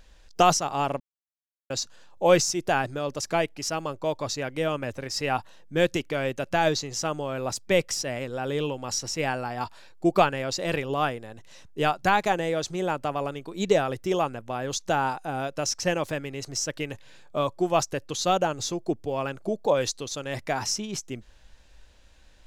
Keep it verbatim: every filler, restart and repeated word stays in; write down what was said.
tasa-arvo olisi sitä, että me oltaisiin kaikki samankokoisia geometrisia mötiköitä täysin samoilla spekseillä lillumassa siellä ja kukaan ei olisi erilainen. Ja tämäkään ei olisi millään tavalla niin kuin ideaali tilanne, vaan just tämä äh, tässä xenofeminismissäkin äh, kuvastettu sadan sukupuolen kukoistus on ehkä siistin